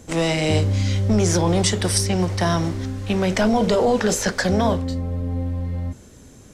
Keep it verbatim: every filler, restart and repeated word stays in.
ומזרונים שתופסים אותם, אם הייתה מודעות לסכנות.